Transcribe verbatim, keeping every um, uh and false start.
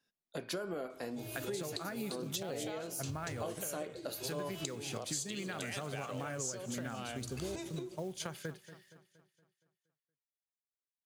A drummer and three so I used to walk a mile outside to the video shop. She was near me now, I was about a mile away from me now. So we used to walk from Old Trafford